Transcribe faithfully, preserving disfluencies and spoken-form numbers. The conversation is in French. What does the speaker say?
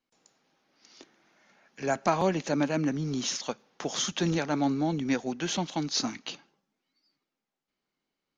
La parole est à Madame la ministre, pour soutenir l'amendement numéro deux cent trente-cinq.